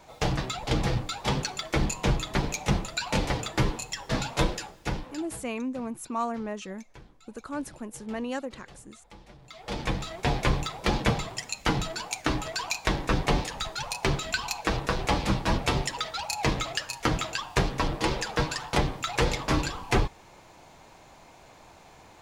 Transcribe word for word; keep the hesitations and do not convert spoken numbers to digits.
And the same, though in smaller measure, with the consequence of many other taxes.